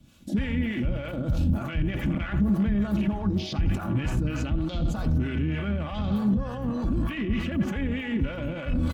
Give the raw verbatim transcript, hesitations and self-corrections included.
Seele, wenn ihr krank und melancholisch seid, dann ist es an der Zeit für die Behandlung, die ich empfehle.